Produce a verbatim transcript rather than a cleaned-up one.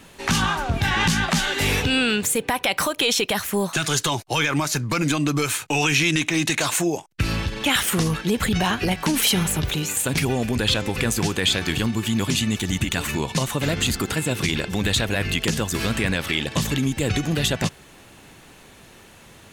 Hum, c'est pas qu'à croquer chez Carrefour. Tiens Tristan, regarde-moi cette bonne viande de bœuf. Origine et qualité Carrefour. Carrefour, les prix bas, la confiance en plus. cinq euros en bon d'achat pour quinze euros d'achat de viande bovine origine et qualité Carrefour. Offre valable jusqu'au treize avril. Bon d'achat valable du quatorze au vingt et un avril. Offre limitée à deux bons d'achat par